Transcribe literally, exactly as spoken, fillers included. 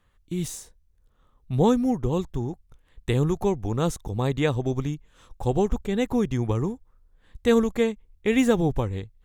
ইচ! মই মোৰ দলটোক তেওঁলোকৰ বোনাছ কমাই দিয়া হ'ব বুলি খবৰটো কেনেকৈ দিওঁ বাৰু? তেওঁলোকে এৰি যাবও পাৰে।